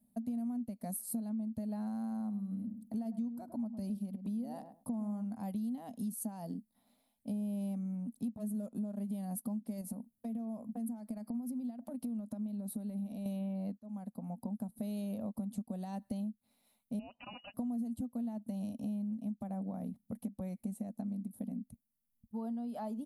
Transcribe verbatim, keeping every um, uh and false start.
No tiene manteca, es solamente la, mm, la yuca, como te dije, hervida con harina y sal. Em, y pues lo, lo rellenas con queso, pero pensaba que era como similar porque uno también lo suele eh, tomar como con café o con chocolate. Eh, ¿Cómo es el chocolate en, en Paraguay? Porque puede que sea también diferente. Bueno, y hay